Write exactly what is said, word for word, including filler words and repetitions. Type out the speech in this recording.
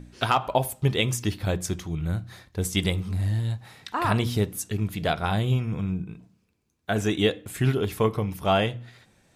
habe oft mit Ängstlichkeit zu tun, ne? Dass die denken, hä, ah. kann ich jetzt irgendwie da rein? Und also ihr fühlt euch vollkommen frei.